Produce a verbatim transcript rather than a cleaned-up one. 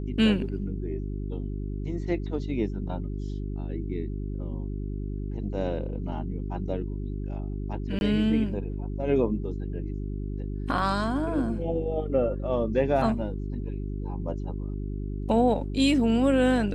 있다 음. 그러는 거에서 좀 흰색 초식에서 나는 '아 이게 어 팬다나 아니면 반달곰인가?' 밧줄에 흰색이 음. 들어간 반달곰도 생각했었는데 아. 그러면은 어 내가 어. 하나 생각이 있어. 한번 맞춰 봐. 어 이 동물은